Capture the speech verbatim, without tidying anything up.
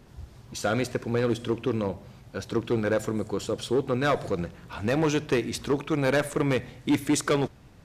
I sami ste pomenuli strukturne reforme koje su apsolutno neophodne, a ne možete i strukturne reforme i fiskalnu